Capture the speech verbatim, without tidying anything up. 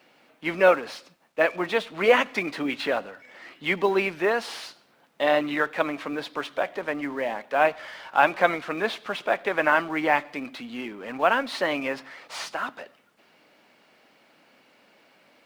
You've noticed that we're just reacting to each other. You believe this, and you're coming from this perspective, and you react. I, I'm coming from this perspective, and I'm reacting to you. And what I'm saying is, stop it.